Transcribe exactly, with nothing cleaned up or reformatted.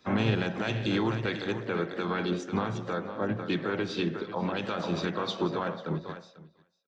meel, et Läti juurtega ettevõte valis Nasdaq Balti börsid oma edasise kasvu toetamiseks.